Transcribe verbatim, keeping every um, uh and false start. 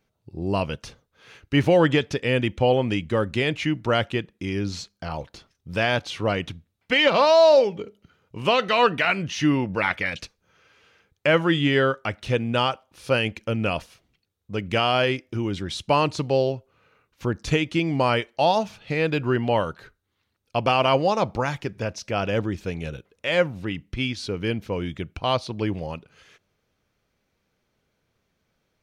Love it. Before we get to Andy Pollin, the Gargantua bracket is out. That's right. Behold, the Gargantua bracket. Every year, I cannot thank enough the guy who is responsible for taking my offhanded remark about I want a bracket that's got everything in it, every piece of info you could possibly want,